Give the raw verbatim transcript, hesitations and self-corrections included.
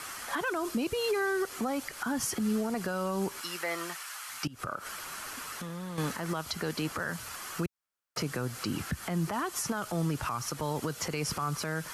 I don't know, maybe you're like us and you want to go even deeper. Mm, I'd love to go deeper. We need to go deep. And that's not only possible with today's sponsor,